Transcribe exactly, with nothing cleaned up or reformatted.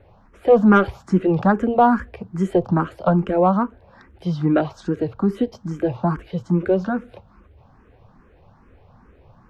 seize mars, Stephen Kaltenbach. dix-sept mars, On Kawara. dix-huit mars, Joseph Kosuth. dix-neuf mars, Christine Kozlov.